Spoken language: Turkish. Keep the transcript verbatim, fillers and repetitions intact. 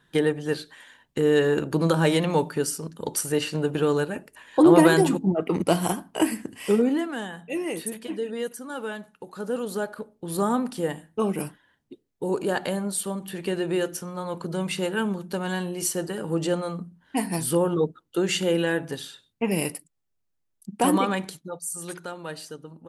Gelebilir. Ee, bunu daha yeni mi okuyorsun otuz yaşında biri olarak? Onu Ama ben de ben çok okumadım daha. öyle mi? Evet, Türk Edebiyatı'na ben o kadar uzak uzağım ki. doğru. O ya en son Türk Edebiyatı'ndan okuduğum şeyler muhtemelen lisede hocanın zorla okuttuğu şeylerdir. Evet, ben de Tamamen kitapsızlıktan başladım.